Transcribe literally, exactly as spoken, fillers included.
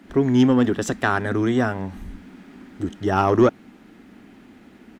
พรุ่งนี้มันวันหยุดเทศกาลนะรู้หรือยังหยุดยาวด้วย